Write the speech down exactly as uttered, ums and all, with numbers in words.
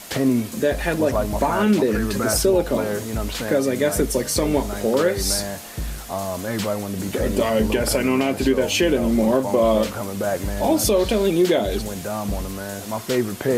Penny that had like, like bonded to the silicone, player, you know what I'm saying? Because I guess like, it's like somewhat porous. Grade, Um, everybody wanted to be Penny. I guess I know not to do that shit anymore, but coming back, man. Also telling you guys. Went dumb on him, man. My favorite pick.